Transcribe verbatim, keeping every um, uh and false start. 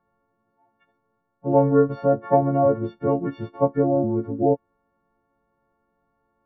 A long riverside promenade was built which is popular with the walk.